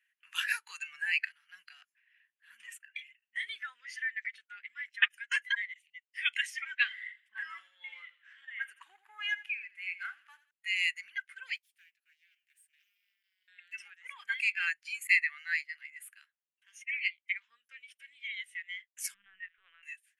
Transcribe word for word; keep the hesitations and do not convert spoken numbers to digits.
バカ子でもないかな。なんか、なんですかね。何が面白いのかちょっといまいち分かってないですね。私は。あのー、まず高校野球で頑張って、で、みんなプロ行きたいとか言うんですね。でも、プロだけが人生ではないじゃないですか。確かに。てか、本当に一握りですよね。そうなんです、そうなんです。